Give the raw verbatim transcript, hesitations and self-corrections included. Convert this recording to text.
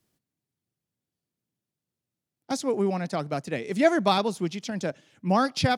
That's what we want to talk about today. If you have your Bibles, would you turn to Mark chapter